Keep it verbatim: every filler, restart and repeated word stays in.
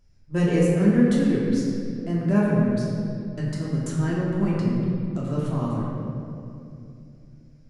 but is under tutors and governors until the time appointed of the Father.